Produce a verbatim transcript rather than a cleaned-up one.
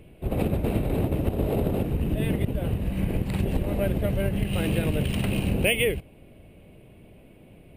And get done. Just one by the company, fine gentlemen. Thank you.